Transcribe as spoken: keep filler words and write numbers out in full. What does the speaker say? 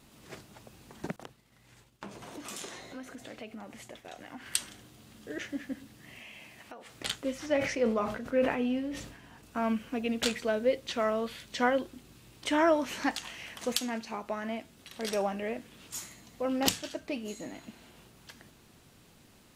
I'm just gonna start taking all this stuff out now. Oh, this is actually a locker grid I use. Um, my guinea pigs love it. Charles, Charles, Charles will sometimes hop on it or go under it or mess with the piggies in it.